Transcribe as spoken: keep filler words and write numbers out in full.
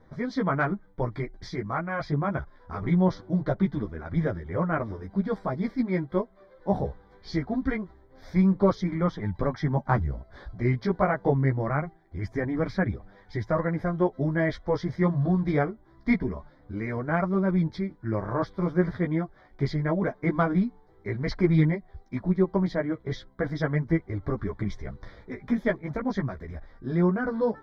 semanal porque semana a semana abrimos un capítulo de la vida de Leonardo, de cuyo fallecimiento, ojo, se cumplen cinco siglos el próximo año. De hecho, para conmemorar este aniversario, se está organizando una exposición mundial, título Leonardo da Vinci, los rostros del genio, que se inaugura en Madrid el mes que viene y cuyo comisario es precisamente el propio Cristian. Eh, Cristian, entramos en materia. Leonardo